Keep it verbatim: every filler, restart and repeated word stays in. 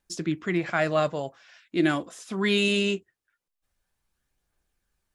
to be pretty high level, you know, three